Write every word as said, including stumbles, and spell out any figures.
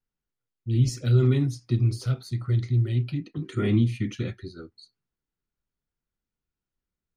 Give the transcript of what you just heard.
These elements didn't subsequently make it into any future episodes.